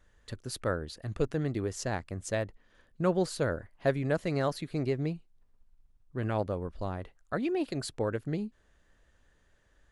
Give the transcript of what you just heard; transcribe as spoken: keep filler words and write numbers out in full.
took the spurs, and put them into his sack, and said, "Noble sir, have you nothing else you can give me?" Rinaldo replied, "Are you making sport of me?"